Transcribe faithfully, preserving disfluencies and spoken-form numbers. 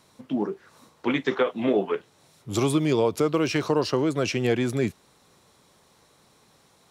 культури, політика мови. Зрозуміло. Це, до речі, хороше визначення різниць.